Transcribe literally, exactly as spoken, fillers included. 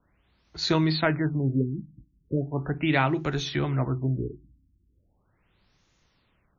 Si el missatge és molt llarg, es repetirà l'operació amb noves banderes.